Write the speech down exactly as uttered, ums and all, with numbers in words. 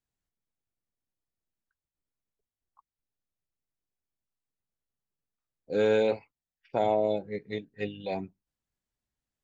آه ف ال- ال-